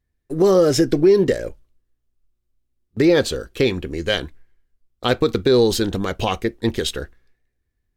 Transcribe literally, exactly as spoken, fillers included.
was at the window. The answer came to me then. I put the bills into my pocket and kissed her.